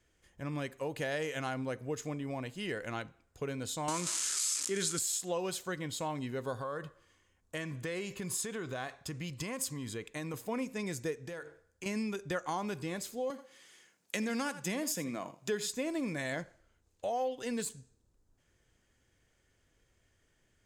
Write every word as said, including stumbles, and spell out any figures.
And I'm like, okay. And I'm like, which one do you want to hear? And I put in the song. It is the slowest freaking song you've ever heard. And they consider that to be dance music. And the funny thing is that they're in the, they're on the dance floor and they're not dancing though. They're standing there all in this